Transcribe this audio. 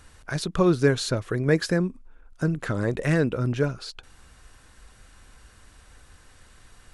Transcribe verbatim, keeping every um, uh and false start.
I suppose their suffering makes them unkind and unjust.